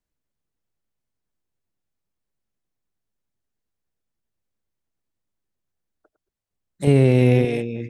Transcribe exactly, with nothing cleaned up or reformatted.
Eh,